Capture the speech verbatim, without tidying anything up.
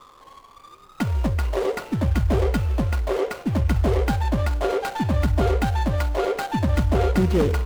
D J